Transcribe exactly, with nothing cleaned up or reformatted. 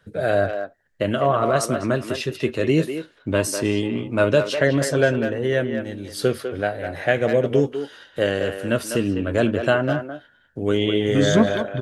آه، لان اه هبقى اسمع عملت شيفت كارير، بس ما بداتش حاجه مثلا اللي هي من الصفر، لا يعني حاجه برضو آه، في نفس المجال بتاعنا. و بالظبط.